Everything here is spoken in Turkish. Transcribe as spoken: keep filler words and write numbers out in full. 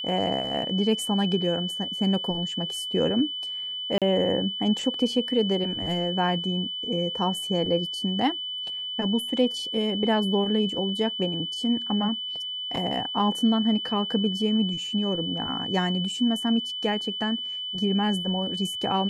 Ee, direkt sana geliyorum. Sen- Seninle konuşmak istiyorum. Ee, hani çok teşekkür ederim e, verdiğin e, tavsiyeler için de. Ya bu süreç e, biraz zorlayıcı olacak benim için ama e, altından hani kalkabileceğimi düşünüyorum ya. Yani düşünmesem hiç gerçekten girmezdim, o riski almazdım.